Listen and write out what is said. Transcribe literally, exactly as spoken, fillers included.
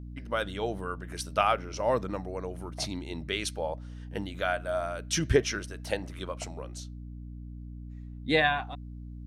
by the over because the Dodgers are the number one over team in baseball, and you got uh, two pitchers that tend to give up some runs. Yeah,